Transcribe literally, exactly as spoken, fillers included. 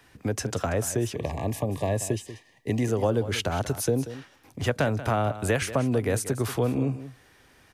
Mitte dreißig oder Anfang dreißig in diese Rolle gestartet sind. Ich habe da ein paar sehr spannende Gäste gefunden.